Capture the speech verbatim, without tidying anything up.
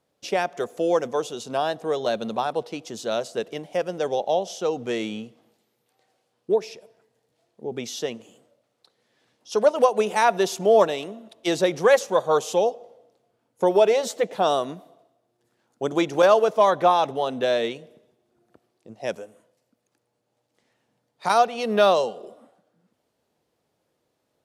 Chapter four, and verses nine through eleven, the Bible teaches us that in heaven there will also be worship. There will be singing. So really what we have this morning is a dress rehearsal for what is to come when we dwell with our God one day in heaven. How do you know